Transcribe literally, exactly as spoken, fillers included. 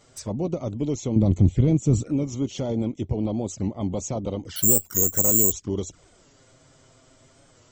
Свабода адбылася онлайн-канферэнцыя з надзвычайным і паўнамоцным амбасадарам шведскага каралеўства ў рэспубліцы